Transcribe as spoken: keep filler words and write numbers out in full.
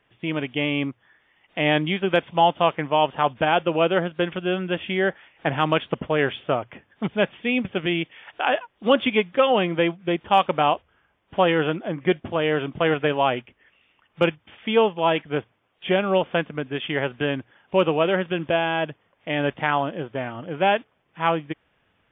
see them at a game. And usually that small talk involves how bad the weather has been for them this year and how much the players suck. That seems to be, I, once you get going, they, they talk about players and, and good players and players they like. But it feels like the general sentiment this year has been, boy, the weather has been bad and the talent is down. Is that how you